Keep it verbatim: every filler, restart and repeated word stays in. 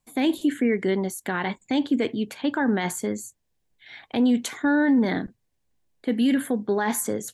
thank you for your goodness, God. I thank you that you take our messes and you turn them to beautiful blesses